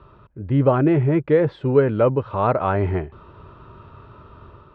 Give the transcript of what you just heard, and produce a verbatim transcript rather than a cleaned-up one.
دیوانے ہیں کہ سوئے لب خار آئے ہیں